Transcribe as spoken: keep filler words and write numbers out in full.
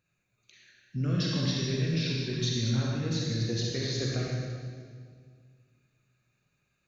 No es consideren subvencionables les despeses de tal